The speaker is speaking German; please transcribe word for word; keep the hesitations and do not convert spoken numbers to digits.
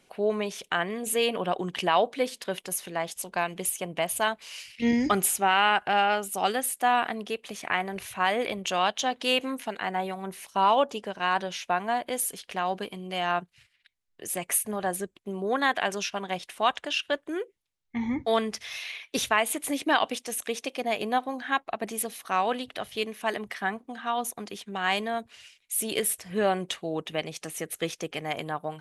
komisch ansehen oder unglaublich trifft es vielleicht sogar ein bisschen besser. Mhm. Und zwar äh, soll es da angeblich einen Fall in Georgia geben von einer jungen Frau, die gerade schwanger ist. Ich glaube in der sechsten oder siebten Monat, also schon recht fortgeschritten. Mhm. Und ich weiß jetzt nicht mehr, ob ich das richtig in Erinnerung habe, aber diese Frau liegt auf jeden Fall im Krankenhaus und ich meine, sie ist hirntot, wenn ich das jetzt richtig in Erinnerung